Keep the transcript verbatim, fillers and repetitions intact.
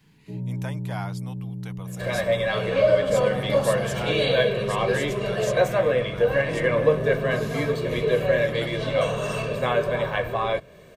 In time casno tutte per kind of hanging out, getting to know each other, being a part of the team, that camaraderie. That's not really any different. You're going to look different. The music's going to be different, and maybe, you know, there's not as many high fives.